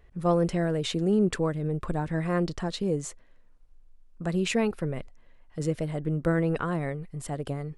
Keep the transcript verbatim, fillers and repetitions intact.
Involuntarily she leaned toward him and put out her hand to touch his, but he shrank from it, as if it had been burning iron, and said again,